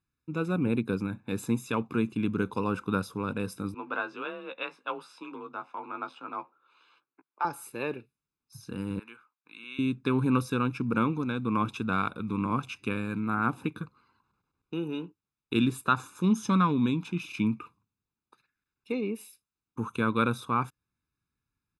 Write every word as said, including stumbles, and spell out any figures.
Das Américas, né, é essencial para o equilíbrio ecológico das florestas no Brasil, é é é o símbolo da fauna nacional. Ah, sério? Sério. E tem o rinoceronte branco, né, do norte da do norte, que é na África, Uhum. ele está funcionalmente extinto, Que isso? porque agora só há